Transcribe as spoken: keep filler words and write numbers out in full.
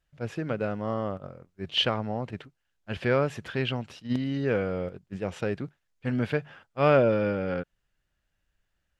Passez, madame, hein, euh, vous êtes charmante et tout. Elle fait, oh, c'est très gentil euh, de dire ça et tout. Puis elle me fait, oh, euh,